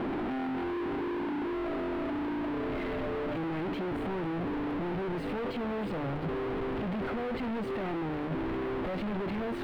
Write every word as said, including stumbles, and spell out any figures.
In nineteen forty, when he was fourteen years old, he declared to his family that he would henceforth